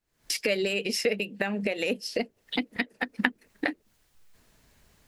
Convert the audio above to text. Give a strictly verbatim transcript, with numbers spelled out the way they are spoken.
कलेश, एकदम कलेश।